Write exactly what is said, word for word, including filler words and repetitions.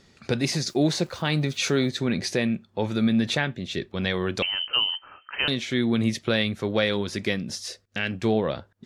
But this is also kind of true to an extent of them in the Championship when they were adopted. It's true when he's playing for Wales against Andorra.